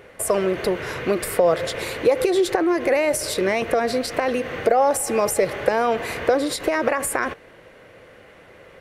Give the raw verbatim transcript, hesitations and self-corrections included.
São muito, muito forte. E aqui a gente está no Agreste, né? Então a gente está ali próximo ao sertão, então a gente quer abraçar